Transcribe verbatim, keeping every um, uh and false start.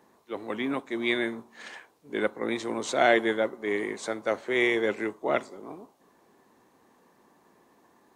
Los molinos que vienen de la provincia de Buenos Aires, de Santa Fe, del Río Cuarta, ¿no?